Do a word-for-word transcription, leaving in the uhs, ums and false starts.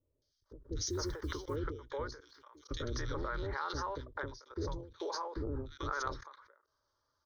Das historische Gebäude besteht aus einem Herrenhaus, einem Renaissance-Torhaus und einer Fachwerk.